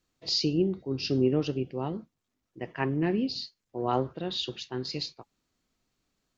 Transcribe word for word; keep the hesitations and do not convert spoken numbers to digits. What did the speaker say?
Siguin consumidors habituals de cànnabis o altres substàncies tòxiques.